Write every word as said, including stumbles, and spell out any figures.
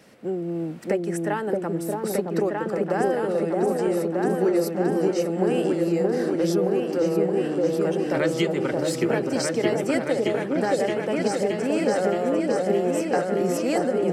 в таких странах, там, субтропиках, да, люди более смуглые, чем мы, и живут, скажем так, раздетые практически. Практически раздетые, да, таких людей, исследований